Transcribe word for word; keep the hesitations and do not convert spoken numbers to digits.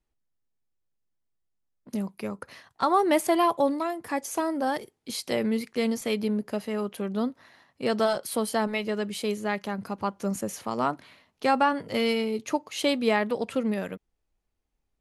Yok, yok. Ama mesela ondan kaçsan da işte müziklerini sevdiğin bir kafeye oturdun ya da sosyal medyada bir şey izlerken kapattığın sesi falan. Ya ben e, çok şey bir yerde oturmuyorum.